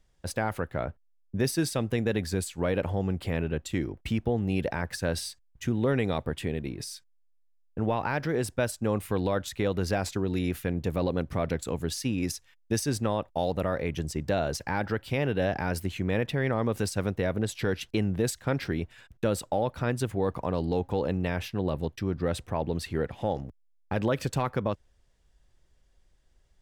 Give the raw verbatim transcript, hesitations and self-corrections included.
West Africa. This is something that exists right at home in Canada too. People need access to learning opportunities. And while ADRA is best known for large-scale disaster relief and development projects overseas, this is not all that our agency does. ADRA Canada, as the humanitarian arm of the Seventh-day Adventist Church in this country, does all kinds of work on a local and national level to address problems here at home. I'd like to talk about